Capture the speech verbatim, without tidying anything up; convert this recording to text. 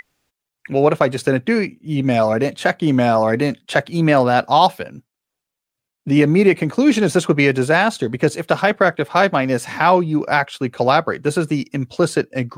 well, what if I just didn't do email, or I didn't check email, or I didn't check email that often? The immediate conclusion is this would be a disaster, because if the hyperactive hive mind is how you actually collaborate, this is the implicit ag-